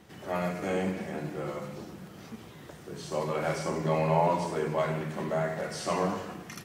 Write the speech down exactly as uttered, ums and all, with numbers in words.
kind of thing, and uh, they saw that I had something going on, so they invited me to come back that summer.